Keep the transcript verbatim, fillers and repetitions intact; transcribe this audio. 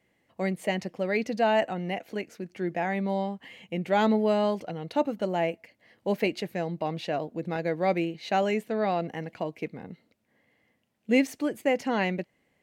Or in Santa Clarita Diet on Netflix with Drew Barrymore, in Drama World and On Top of the Lake, or feature film Bombshell with Margot Robbie, Charlize Theron and Nicole Kidman. Liv splits their time